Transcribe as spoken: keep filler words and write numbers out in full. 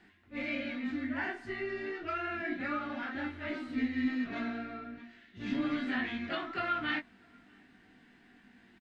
Et je vous l'assure, il y aura de la fraîcheur. Je vous invite encore à